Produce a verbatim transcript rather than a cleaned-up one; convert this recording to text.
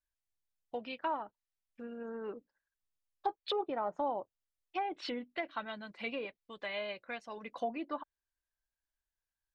거기가 그 서쪽이라서 해 질 때 가면은 되게 예쁘대. 그래서 우리 거기도